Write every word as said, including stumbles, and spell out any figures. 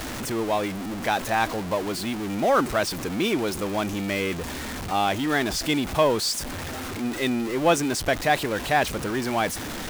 to it while he got tackled, but was even more impressive to me was the one he made. Uh, he ran a skinny post, and, and it wasn't a spectacular catch, but the reason why it's